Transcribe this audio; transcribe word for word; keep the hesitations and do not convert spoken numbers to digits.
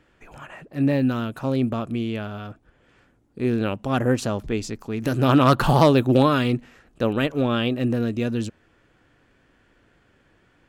We want it. And then uh, Colleen bought me, uh, you know, bought herself basically the non-alcoholic wine, the red wine, and then like, the others.